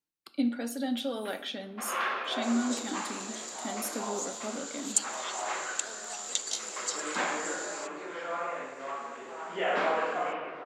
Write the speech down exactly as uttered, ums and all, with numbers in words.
In presidential elections, Chemung County tends to vote Republican. Yeah.